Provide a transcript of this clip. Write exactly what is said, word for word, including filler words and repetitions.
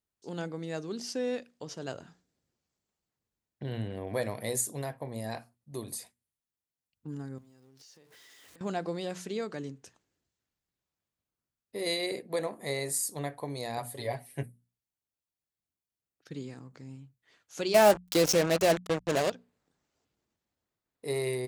¿Una comida dulce o salada? Mm, bueno, es una comida dulce. Una comida dulce. ¿Es una comida fría o caliente? Eh, bueno, es una comida fría. Fría, ok. ¿Fría que se mete al congelador?